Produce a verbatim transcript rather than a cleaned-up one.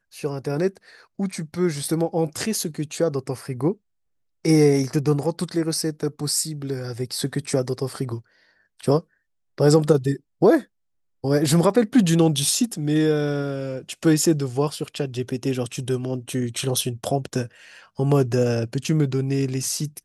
sur Internet où tu peux justement entrer ce que tu as dans ton frigo et ils te donneront toutes les recettes possibles avec ce que tu as dans ton frigo. Tu vois? Par exemple, tu as des... Ouais, ouais, je me rappelle plus du nom du site, mais euh, tu peux essayer de voir sur ChatGPT, genre tu demandes, tu, tu lances une prompt en mode euh, peux-tu me donner les sites